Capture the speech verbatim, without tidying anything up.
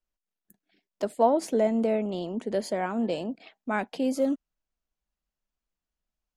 The falls lend their name to the surrounding Marquesan